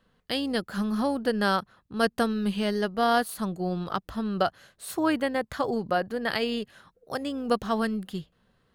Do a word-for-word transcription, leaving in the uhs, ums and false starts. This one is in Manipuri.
ꯑꯩꯅ ꯈꯪꯍꯧꯗꯅ ꯃꯇꯝ ꯍꯦꯜꯂꯕ ꯁꯪꯒꯣꯝ ꯑꯐꯝꯕ ꯁꯣꯏꯗꯅ ꯊꯛꯎꯕ ꯑꯗꯨꯅ ꯑꯩ ꯑꯣꯅꯤꯡꯕ ꯐꯥꯎꯍꯟꯈꯤ꯫